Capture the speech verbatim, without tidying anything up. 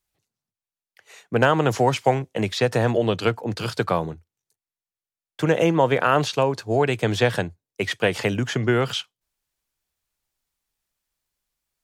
We namen een voorsprong en ik zette hem onder druk om terug te komen. Toen hij eenmaal weer aansloot, hoorde ik hem zeggen: ik spreek geen Luxemburgs.